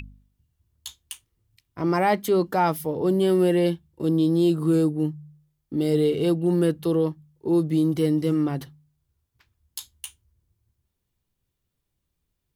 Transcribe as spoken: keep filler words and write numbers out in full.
Amarachi Okafor, onye nwere onyinye ịgụ egwu, mere egwu metụrụ obi ndị ndị mmadụ.